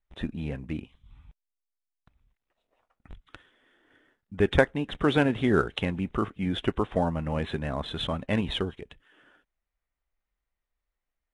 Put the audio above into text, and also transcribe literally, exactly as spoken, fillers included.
to E and B. The techniques presented here can be used to perform a noise analysis on any circuit.